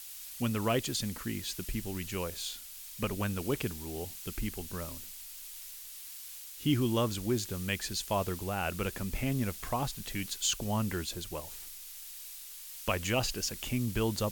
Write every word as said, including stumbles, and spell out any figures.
When the righteous increase, the people rejoice, but when the wicked rule, the people groan. He who loves wisdom makes his father glad, but a companion of prostitutes squanders his wealth. By justice a king builds up